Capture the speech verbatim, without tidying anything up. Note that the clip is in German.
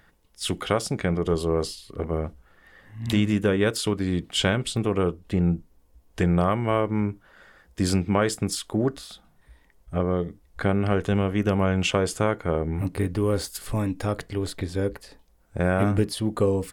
zu krassen kennt oder sowas, aber die, die da jetzt so die Champs sind oder die den Namen haben, die sind meistens gut, aber können halt immer wieder mal einen scheiß Tag haben. Okay, du hast vorhin taktlos gesagt, ja. In Bezug auf